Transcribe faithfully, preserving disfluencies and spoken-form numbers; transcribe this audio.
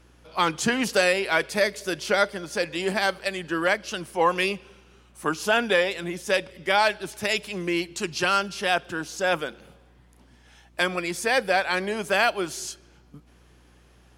On Tuesday, I texted Chuck and said, do you have any direction for me for Sunday? And he said, God is taking me to John chapter seven. And when he said that, I knew that was